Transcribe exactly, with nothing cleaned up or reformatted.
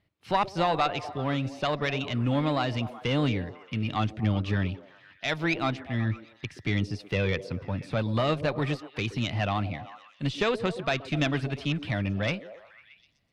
Flops is all about exploring, celebrating, and normalizing failure in the entrepreneurial journey. Every entrepreneur experiences failure at some point, so I love that we're just facing it head on here. And the show is hosted by two members of the team, Karen and Ray.